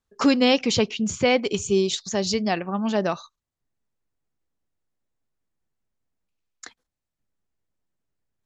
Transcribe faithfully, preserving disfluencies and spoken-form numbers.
connaît, que chacune s'aide et c'est, je trouve ça génial. Vraiment, j'adore.